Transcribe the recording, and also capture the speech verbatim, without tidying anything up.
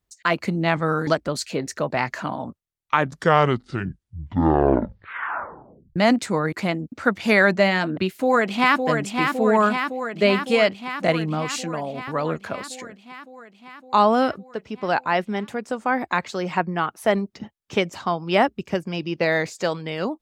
I could never let those kids go back home. I've got to think that mentor can prepare them before it happens, before, before, before they get that emotional roller coaster. All of the people that I've mentored so far actually have not sent kids home yet because maybe they're still new.